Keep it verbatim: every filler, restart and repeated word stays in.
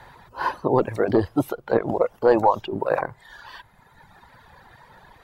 whatever it is that they, they want to wear.